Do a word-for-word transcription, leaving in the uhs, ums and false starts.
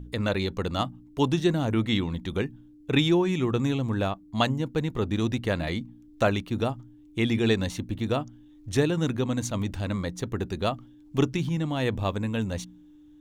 എന്നറിയപ്പെടുന്ന പൊതുജനാരോഗ്യ യൂണിറ്റുകൾ റിയോയിലുടനീളമുള്ള മഞ്ഞപ്പനി പ്രതിരോധിക്കാനായി തളിക്കുക, എലികളെ നശിപ്പിക്കുക, ജലനിർഗമന സംവിധാനം മെച്ചപ്പെടുത്തുക, വൃത്തിഹീനമായ ഭവനങ്ങൾ നശി